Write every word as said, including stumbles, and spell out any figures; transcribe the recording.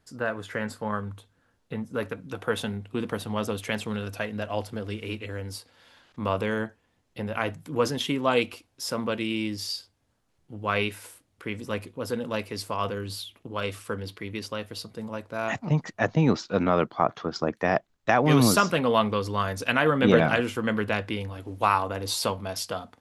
that was transformed in like the, the person who the person was that was transformed into the Titan that ultimately ate Eren's mother. And I wasn't she like somebody's wife previous, like wasn't it like his father's wife from his previous life or something like that? I think I think it was another plot twist like that. That one It was was something along those lines. And I remember, yeah. I just remembered that being like, wow, that is so messed up.